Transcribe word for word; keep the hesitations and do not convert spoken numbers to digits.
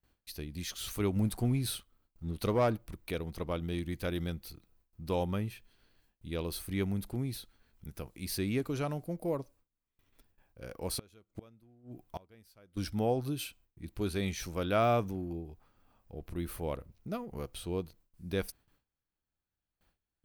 Isto aí diz que sofreu muito com isso no trabalho, porque era um trabalho maioritariamente de homens e ela sofria muito com isso. Então, isso aí é que eu já não concordo. Uh, ou seja, quando alguém sai dos moldes e depois é enxovalhado ou, ou por aí fora. Não, a pessoa deve